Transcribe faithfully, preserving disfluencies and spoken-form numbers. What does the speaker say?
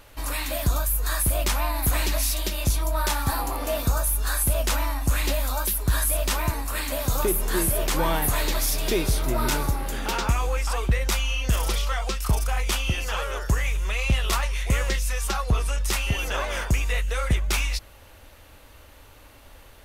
That hustle, that grind, the shit that you want. I want that hustle, that grind, that hustle, that grind, that hustle, that grind, fifty, nigga. I always sold that Nino, strapped with cocaine. The brick man like ever since I was a teen. Beat that dirty bitch.